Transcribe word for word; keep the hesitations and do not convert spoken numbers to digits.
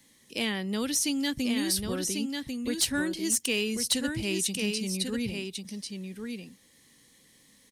And noticing nothing and newsworthy, noticing nothing newsworthy, returned his gaze returned to the page and continued reading. Page and continued reading.